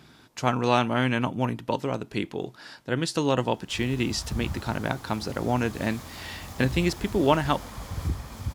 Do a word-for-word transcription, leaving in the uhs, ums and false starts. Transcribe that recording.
try and rely on my own and not wanting to bother other people, that I missed a lot of opportunities to meet the kind of outcomes that I wanted. And, and the thing is, people want to help